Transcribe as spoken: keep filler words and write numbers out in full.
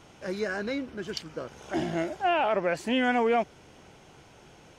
هي عامين ما جاش للدار. اه اربع سنين وانا وياه